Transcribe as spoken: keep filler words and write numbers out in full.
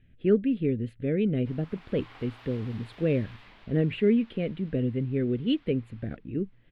He'll be here this very night about the plates they spilled in the square, and I'm sure you can't do better than hear what he thinks about you.